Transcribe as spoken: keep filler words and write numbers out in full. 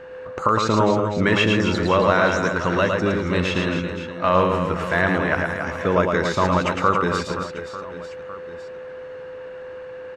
personal missions as well as the collective mission of the family. I, I feel like there's so much purpose